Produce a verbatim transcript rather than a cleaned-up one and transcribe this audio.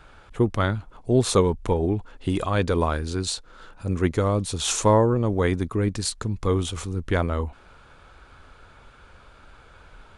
Chopin, also a Pole he idolizes and regards as far and away the greatest composer for the piano.